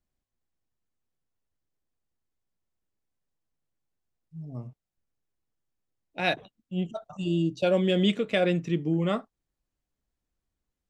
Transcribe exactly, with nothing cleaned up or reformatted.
Ah. Eh, infatti c'era un mio amico che era in tribuna